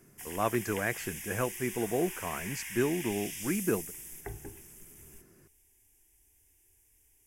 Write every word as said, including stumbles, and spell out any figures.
The Love into Action to help people of all kinds build or rebuild